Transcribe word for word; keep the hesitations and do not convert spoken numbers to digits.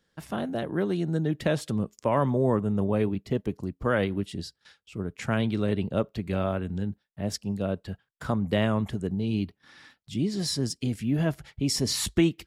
I find that really in the New Testament far more than the way we typically pray, which is sort of triangulating up to God and then asking God to come down to the need. Jesus says, if you have, he says, speak